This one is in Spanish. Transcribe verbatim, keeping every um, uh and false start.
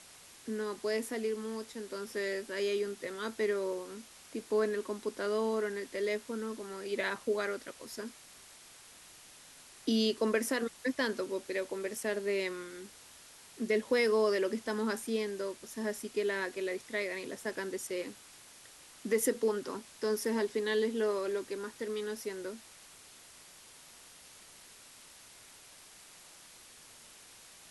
no puedes salir mucho, entonces ahí hay un tema, pero tipo en el computador o en el teléfono, como ir a jugar otra cosa. Y conversar, no es tanto, po, pero conversar de, mm, del juego, de lo que estamos haciendo, cosas así que la, que la distraigan y la sacan de ese, de ese punto. Entonces al final es lo, lo que más termino haciendo.